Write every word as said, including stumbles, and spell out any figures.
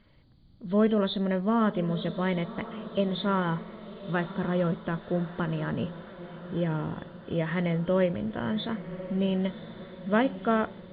Voi tulla semmoinen vaatimus ja paine, että en saa vaikka rajoittaa kumppaniani ja, ja hänen toimintaansa, niin vaikka